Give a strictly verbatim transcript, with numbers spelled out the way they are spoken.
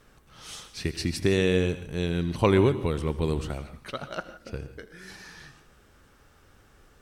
Si existe en Hollywood, pues lo puedo usar. Claro. Sí.